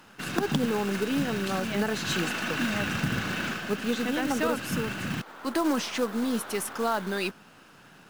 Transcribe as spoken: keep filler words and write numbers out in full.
Стоит миллион гривен на, на расчистку? Нет. Вот ежедневно... Это все абсурд. У тому, що в місті складно і